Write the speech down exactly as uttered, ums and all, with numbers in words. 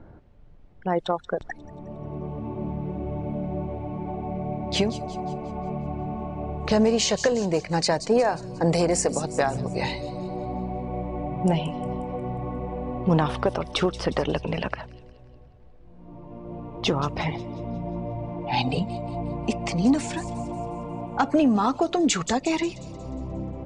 Light of कर दें। क्यों? क्या मेरी शक्ल नहीं देखना चाहती या अंधेरे से बहुत प्यार हो गया है? नहीं, मुनाफिकत और झूठ से डर लगने लगा। जो आप हैं। एनी, इतनी नफरत? अपनी माँ को तुम झूठा कह रही?